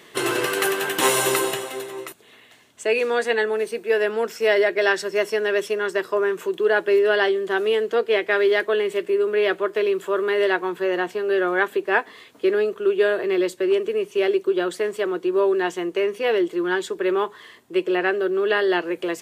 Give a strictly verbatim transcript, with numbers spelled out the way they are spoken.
Seguimos en el municipio de Murcia, ya que la Asociación de Vecinos de Joven Futura ha pedido al Ayuntamiento que acabe ya con la incertidumbre y aporte el informe de la Confederación Hidrográfica, que no incluyó en el expediente inicial y cuya ausencia motivó una sentencia del Tribunal Supremo declarando nula la reclasificación